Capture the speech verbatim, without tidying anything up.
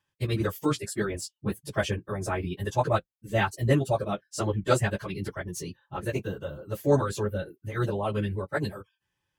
it may be their first experience with depression or anxiety, and to talk about that. And then we'll talk about someone who does have that coming into pregnancy. Because uh, I think the, the the former is sort of the, the area that a lot of women who are pregnant are